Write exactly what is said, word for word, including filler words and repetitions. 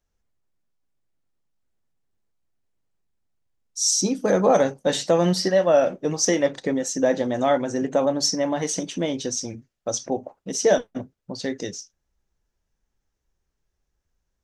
Sim, foi agora. Acho que estava no cinema. Eu não sei, né? Porque a minha cidade é menor, mas ele estava no cinema recentemente, assim, faz pouco. Esse ano, com certeza.